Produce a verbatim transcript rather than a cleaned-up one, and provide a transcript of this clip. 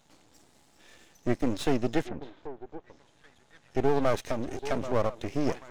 you can see the difference. It almost comes, it comes right up to here.